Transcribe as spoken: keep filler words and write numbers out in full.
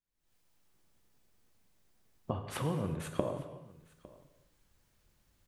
あ、そうなんですか。